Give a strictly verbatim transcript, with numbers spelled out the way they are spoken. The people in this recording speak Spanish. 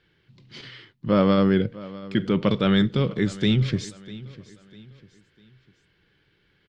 Va, va, mira. Que tu apartamento esté infestado.